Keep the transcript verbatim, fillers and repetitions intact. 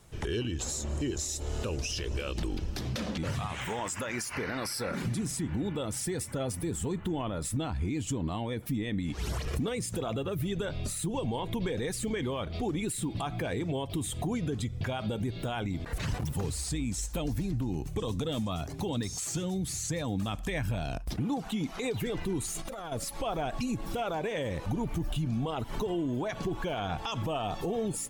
Eles estão chegando. A Voz da Esperança, de segunda a sexta às dezoito horas, na Regional F M. Na Estrada da Vida, sua moto merece o melhor. Por isso, a K E Motos cuida de cada detalhe. Você está ouvindo programa Conexão Céu na Terra. Luque Eventos traz para Itararé, grupo que marcou época. Aba Ons